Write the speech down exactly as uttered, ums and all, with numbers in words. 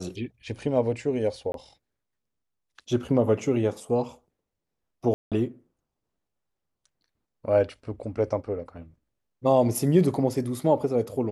Vas-y. J'ai j'ai pris ma voiture hier soir J'ai pris ma voiture hier soir pour aller. Ouais, tu peux compléter un peu là quand même. Non, mais c'est mieux de commencer doucement, après ça va être trop long.